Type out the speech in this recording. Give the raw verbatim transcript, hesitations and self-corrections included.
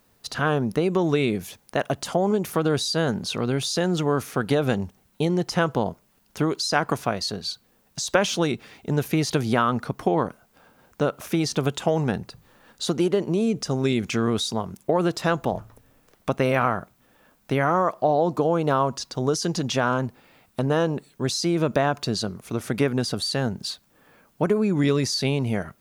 time, they believed that atonement for their sins, or their sins were forgiven in the temple through sacrifices, especially in the Feast of Yom Kippur, the Feast of Atonement. So they didn't need to leave Jerusalem or the temple, but they are. They are all going out to listen to John and then receive a baptism for the forgiveness of sins. What are we really seeing here?